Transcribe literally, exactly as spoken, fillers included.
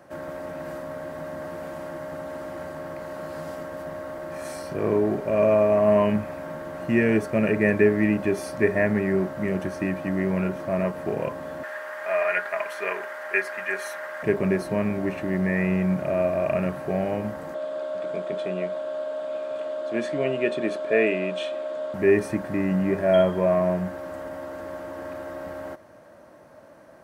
So um, here it's gonna, again, they really just they hammer you, you know, to see if you really want to sign up for uh, an account. So basically, just click on this one, which remain uh, uninformed. You can continue. So basically, when you get to this page, basically you have um,